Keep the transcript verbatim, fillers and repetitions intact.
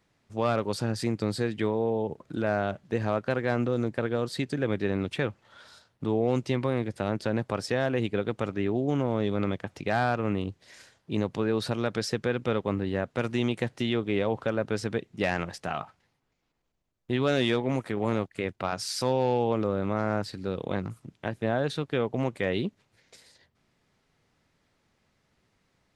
jugar o cosas así. Entonces yo la dejaba cargando en un cargadorcito y la metía en el nochero. Hubo un tiempo en el que estaba en exámenes parciales y creo que perdí uno y bueno, me castigaron y, y no podía usar la P C P, pero cuando ya perdí mi castillo que iba a buscar la P C P, ya no estaba. Y bueno, yo como que bueno, ¿qué pasó? Lo demás, y lo, bueno, al final eso quedó como que ahí.